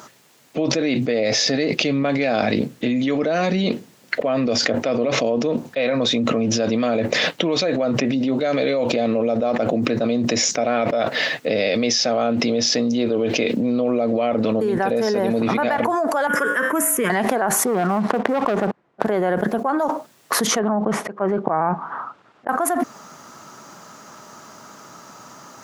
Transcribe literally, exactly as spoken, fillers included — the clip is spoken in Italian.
potrebbe essere che magari gli orari quando ha scattato la foto erano sincronizzati male. Tu lo sai quante videocamere ho che hanno la data completamente starata, eh, messa avanti, messa indietro, perché non la guardo, non sì, mi interessa di modificare. Vabbè, comunque la, la questione è che la S I A non so più a cosa credere, perché quando succedono queste cose qua, la cosa